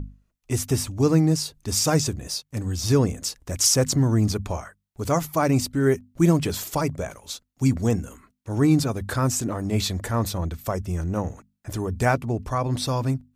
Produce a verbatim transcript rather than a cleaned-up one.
It's this willingness, decisiveness, and resilience that sets Marines apart. With our fighting spirit, we don't just fight battles, we win them. Marines are the constant our nation counts on to fight the unknown. And through adaptable problem solving,